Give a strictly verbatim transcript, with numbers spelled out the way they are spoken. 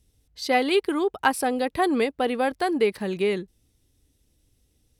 शैलीक रूप आ संगठन मे परिवर्तन देखल गेल।